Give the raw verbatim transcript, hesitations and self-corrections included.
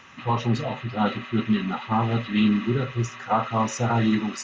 Forschungsaufenthalte führten ihn nach Harvard, Wien, Budapest, Krakau, Sarajevo,